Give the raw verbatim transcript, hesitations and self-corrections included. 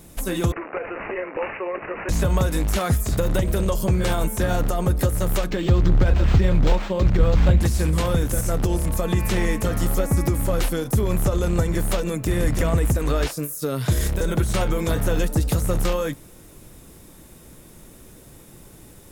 Ich mal den Takt, da denkt er noch im Ernst. Ja, damit krasser Fucker, yo, du bettelst hier im Boss und gehört eigentlich in Holz. Deiner Dosenqualität, halt die Fresse, du Pfeife. Tu uns allen einen Gefallen und gehe gar nichts entreichen. Deine Beschreibung, Alter, richtig krasser Zeug.